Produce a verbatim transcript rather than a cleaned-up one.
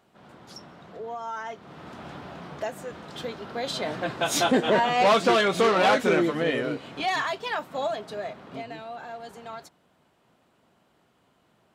Well, I, that's a tricky question. I, well, I was telling you it was sort of an accident for me. Yeah, I kind of fall into it. You know, I was in art